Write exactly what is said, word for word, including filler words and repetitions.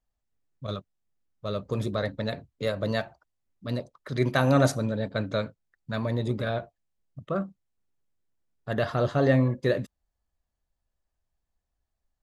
Wala- Walaupun sih barang banyak ya banyak banyak kerintangan lah sebenarnya kan Te- namanya juga apa ada hal-hal yang tidak